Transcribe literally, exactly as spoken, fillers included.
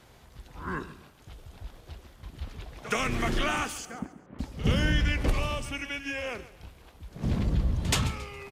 Don McGlass! Auðin blasir við þér!